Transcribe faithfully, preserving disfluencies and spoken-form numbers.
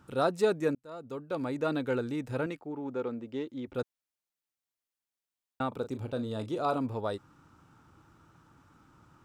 ರಾಜ್ಯಾದ್ಯಂತ ದೊಡ್ಡ ಮೈದಾನಗಳಲ್ಲಿ ಧರಣಿ ಕೂರುವುದರೊಂದಿಗೆ ಈ ಪ್ರತಿಭಟನೆಯಾಗಿ ಆರಂಭವಾಯಿತು.